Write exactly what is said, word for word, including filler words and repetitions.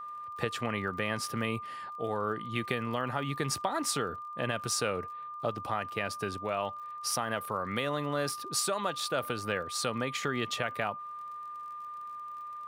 pitch one of your bands to me, or you can learn how you can sponsor an episode of the podcast as well. Sign up for our mailing list. So much stuff is there, so make sure you check out